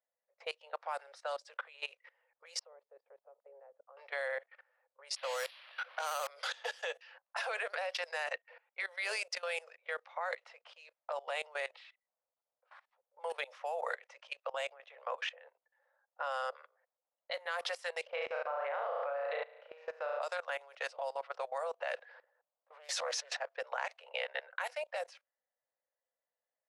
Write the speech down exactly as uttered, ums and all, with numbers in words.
taking upon themselves to create resources for something that's under-resourced, um, I would imagine that you're really doing your part to keep a language moving forward, to keep a language in motion. Um, and not just in the case of Malayalam, but in cases of other languages all over the world that resources have been lacking in. And I think that's